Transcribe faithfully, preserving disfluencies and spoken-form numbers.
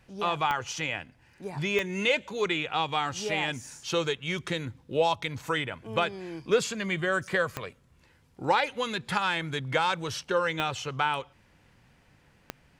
yeah. of our sin. Yeah. The iniquity of our yes. sin, so that you can walk in freedom. Mm. But listen to me very carefully. Right when the time that God was stirring us about